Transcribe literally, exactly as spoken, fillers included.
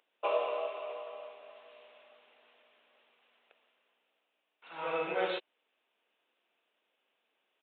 Have mercy.